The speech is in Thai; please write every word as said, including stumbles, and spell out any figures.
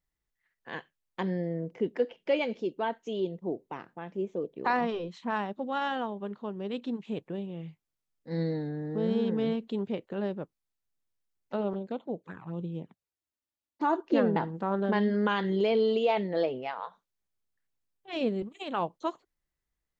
อ่ะอันคือก็ก็ยังคิดว่าจีนถูกปากมากที่สุดอยู่ใช่เนาะใช่เพราะว่าเราเป็นคนไม่ได้กินเผ็ดด้วยไงอืไม่ไม่ได้มกินเผ็ดก็เลยแบบเออมันก็ถูกปากเราดีอะชอบอย่างกินแบบตอนนั้นมันมันเลี่ยนเลี่ยนๆอะไรอย่างเงี้ยเหรอไม่ไม่หรอกก็